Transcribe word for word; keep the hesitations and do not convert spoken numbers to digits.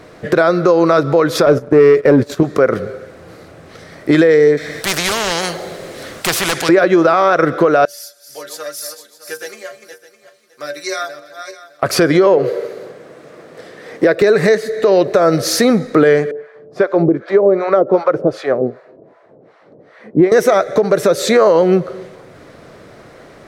entrando unas bolsas del súper y le pidió que si le podía ayudar con las bolsas que tenía. María accedió y aquel gesto tan simple se convirtió en una conversación. Y en esa conversación